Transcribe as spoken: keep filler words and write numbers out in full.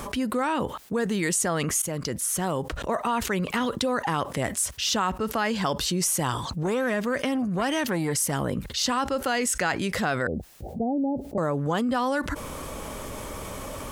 help you grow. Whether you're selling scented soap or offering outdoor outfits, Shopify helps you sell. Wherever and whatever you're selling, Shopify's got you covered. Sign up for a one dollar per